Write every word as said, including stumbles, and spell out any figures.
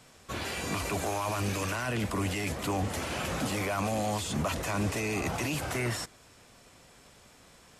Nos tocó abandonar el proyecto, llegamos bastante tristes.